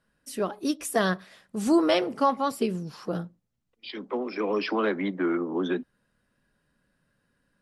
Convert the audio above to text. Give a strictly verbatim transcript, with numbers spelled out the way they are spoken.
sur X. Vous-même, qu'en pensez-vous? Je pense, je rejoins l'avis de vos